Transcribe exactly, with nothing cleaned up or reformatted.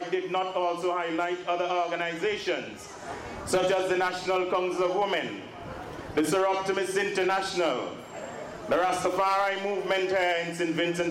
did not also highlight other organizations, such as the National Council of Women, the Sir Optimus International, the Rastafari movement here in Saint Vincent